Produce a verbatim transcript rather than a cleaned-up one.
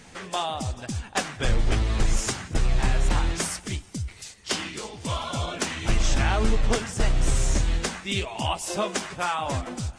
And bear witness as I speak. Giovanni. I shall possess the awesome power